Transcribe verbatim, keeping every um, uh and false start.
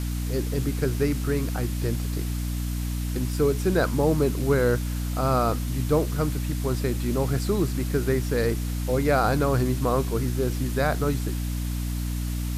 and, and because they bring identity. And so it's in that moment where uh, you don't come to people and say, do you know Jesus? Because they say, oh yeah, I know him, he's my uncle, he's this, he's that. No, you say,